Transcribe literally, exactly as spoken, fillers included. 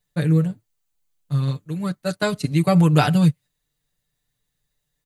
Vậy luôn á. Ờ đúng rồi, tao tao chỉ đi qua một đoạn thôi.